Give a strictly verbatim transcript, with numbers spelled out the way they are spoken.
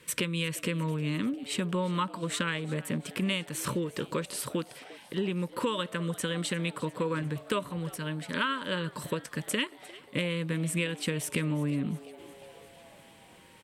הסכם יהיה הסכם או אי אם, שבו מקרו-שי בעצם תקנה את הזכות, תרכוש את הזכות למכור את המוצרים של מיקרו-קוגן בתוך המוצרים שלה ללקוחות קצה, במסגרת של הסכם או אי אם.